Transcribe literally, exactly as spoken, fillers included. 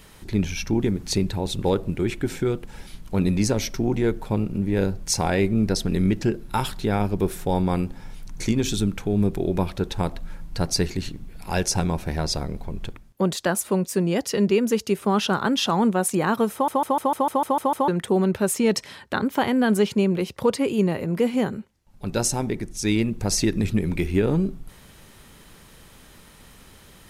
Klinische Studie mit zehntausend Leuten durchgeführt. Und in dieser Studie konnten wir zeigen, dass man im Mittel acht Jahre bevor man klinische Symptome beobachtet hat, tatsächlich Alzheimer vorhersagen konnte. Und das funktioniert, indem sich die Forscher anschauen, was Jahre vor, vor, vor, vor, vor, vor, vor, vor Symptomen passiert. Dann verändern sich nämlich Proteine im Gehirn. Und das haben wir gesehen, passiert nicht nur im Gehirn,